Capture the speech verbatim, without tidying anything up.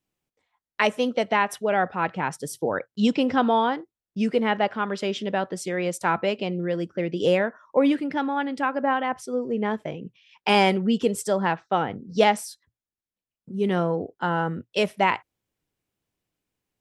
I think that that's what our podcast is for. You can come on, you can have that conversation about the serious topic and really clear the air, or you can come on and talk about absolutely nothing and we can still have fun. Yes, you know, um, if that